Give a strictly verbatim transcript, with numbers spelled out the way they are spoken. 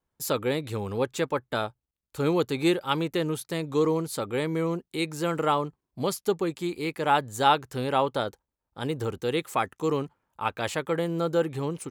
सगळें घेवन वचचें पडटा थंय वतगीर आमी तें नुस्तें गरोवन सगळे मिळून एक जण रावन मस्त पैकी एक रात जाग थंय रावतात आनी धर्तरेक फाट करून आकाशा कडेन नदर घेवन